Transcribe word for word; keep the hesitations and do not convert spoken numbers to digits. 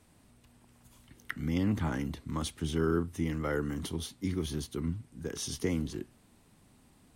Mankind must preserve the environmental ecosystem that sustains it.